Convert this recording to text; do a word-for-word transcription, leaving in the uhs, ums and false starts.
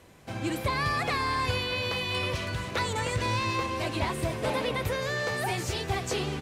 許さない愛の夢限らせて飛び立つ